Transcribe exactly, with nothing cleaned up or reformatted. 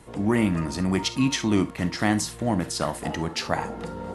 rings in which each loop can transform itself into a trap.